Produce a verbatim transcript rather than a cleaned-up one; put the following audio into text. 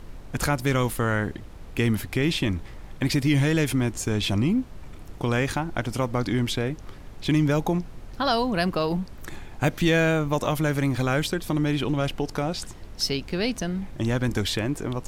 Het gaat weer over gamification. En ik zit hier heel even met uh, Janine, collega uit het Radboud U M C. Janine, welkom. Hallo, Remco. Heb je wat afleveringen geluisterd van de Medisch Onderwijs podcast? Zeker weten. En jij bent docent. En wat